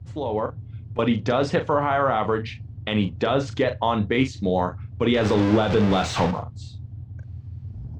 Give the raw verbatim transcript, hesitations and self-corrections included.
slower, but he does hit for a higher average, and he does get on base more, but he has eleven less home runs.